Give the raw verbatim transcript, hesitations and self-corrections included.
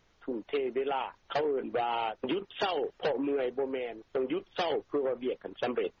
ทุ่มเทเวลาเขาเอิ้นว่าหยุดเช้าเพราะเมื่อยบ่แม่นต้องหยุดเช้าเพื่อว่าเวียกกันสำเร็จ